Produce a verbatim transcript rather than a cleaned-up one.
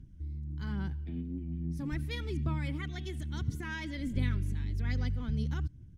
Uh, so my fany's bar, it had like its upsides and its downsides, right? Like on the up